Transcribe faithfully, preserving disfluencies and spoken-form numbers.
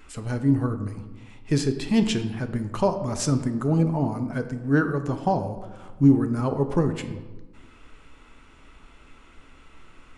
of having heard me. His attention had been caught by something going on at the rear of the hall we were now approaching.